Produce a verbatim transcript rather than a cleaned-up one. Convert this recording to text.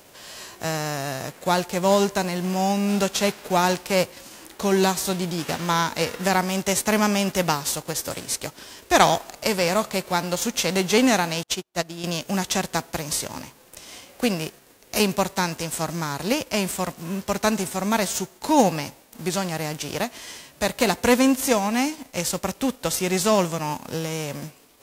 eh, qualche volta nel mondo c'è qualche collasso di diga, ma è veramente estremamente basso questo rischio. Però è vero che quando succede genera nei cittadini una certa apprensione. Quindi è importante informarli, è infor- importante informare su come bisogna reagire, perché la prevenzione e soprattutto si risolvono le